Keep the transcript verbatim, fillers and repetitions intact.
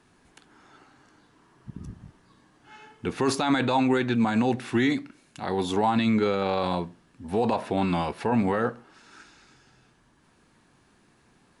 The first time I downgraded my Note three, I was running uh, Vodafone uh, firmware.